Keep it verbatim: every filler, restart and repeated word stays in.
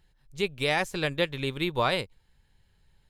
J gas cylinder delivery boy